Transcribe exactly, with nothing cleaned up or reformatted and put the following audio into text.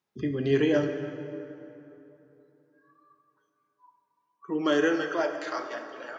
ที่วันนี้เรียกรู้ไหมเรื่องนั้นกลายเป็นข่าวใหญ่ไปแล้ว